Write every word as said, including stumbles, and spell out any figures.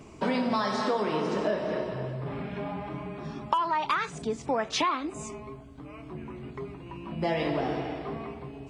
Bring my stories to Earth. All I ask is for a chance. Very well.